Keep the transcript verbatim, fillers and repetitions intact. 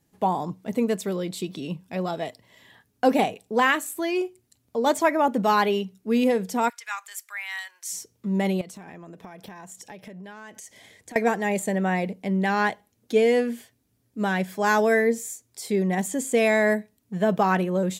Balm. I think that's really cheeky. I love it. Okay, lastly, let's talk about the body. We have talked about this brand many a time on the podcast. I could not talk about niacinamide and not give my flowers to Necessaire, the body lotion.